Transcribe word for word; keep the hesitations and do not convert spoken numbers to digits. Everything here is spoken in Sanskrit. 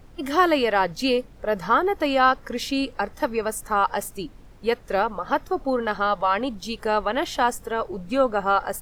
मेघालयराज्ये प्रधानतया कृषि अर्थव्यवस्था अस्ति, यत्र महत्त्वपूर्णः वाणिज्यिक वनशास्त्र उद्योगः अस्ति।